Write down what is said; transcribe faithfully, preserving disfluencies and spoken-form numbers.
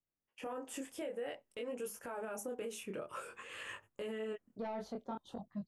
Şu an Türkiye'de en ucuz kahve aslında beş euro. Ee, Gerçekten çok kötü.